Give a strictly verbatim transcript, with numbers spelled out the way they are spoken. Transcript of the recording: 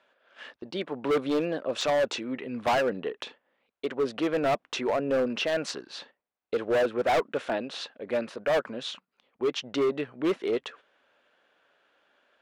The deep oblivion of solitude environed it. It was given up to unknown chances. It was without defense against the darkness, which did with it